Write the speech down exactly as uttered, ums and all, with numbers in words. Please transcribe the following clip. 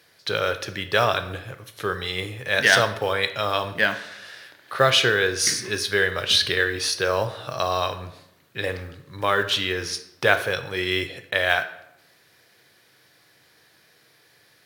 to, to be done for me at yeah. some point. Um, yeah. Crusher is, is very much scary still. Um, and Margie is definitely at